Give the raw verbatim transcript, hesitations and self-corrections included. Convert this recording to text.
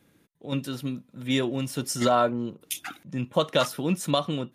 und dass wir uns sozusagen den Podcast für uns machen und